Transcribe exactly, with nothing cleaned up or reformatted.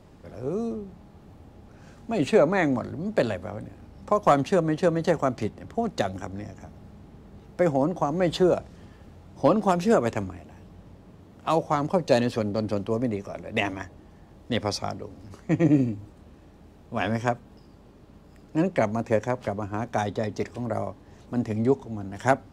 เออไม่เชื่อแม่งหมดมันเป็นอะไรไปวะเนี่ยเพราะความเชื่อไม่เชื่อไม่ใช่ความผิดพูดจังคำนี้ครับไปโหนความไม่เชื่อโหนความเชื่อไปทำไมล่ะเอาความเข้าใจในส่วนตนส่วนตัวไม่ดีก่อนเลยแดมมานี่ภาษาดุง ไหวไหมครับงั้นกลับมาเถอะครับกลับมาหากายใจจิตของเรามันถึงยุคของมันนะครับ